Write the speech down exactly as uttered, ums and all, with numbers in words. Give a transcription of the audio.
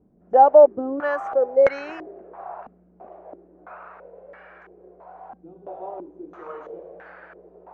Double bonus for Mitty. Double bonus situation.